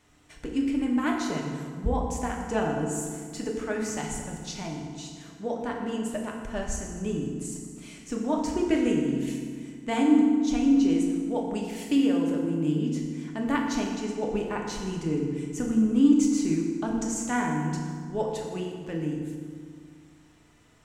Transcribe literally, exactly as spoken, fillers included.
But you can imagine what that does to the process of change, what that means that that person needs. So what we believe then changes what we feel that we need, and that changes what we actually do. So we need to understand what we believe.